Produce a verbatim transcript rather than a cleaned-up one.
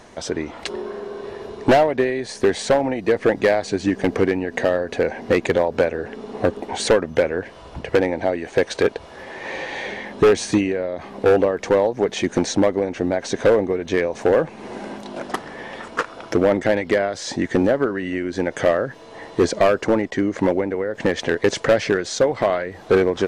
Nowadays there's so many different gases you can put in your car to make it all better, or sort of better, depending on how you fixed it. There's the uh, old R twelve, which you can smuggle in from Mexico and go to jail for. The one kind of gas you can never reuse in a car is R twenty-two from a window air conditioner. Its pressure is so high that it'll just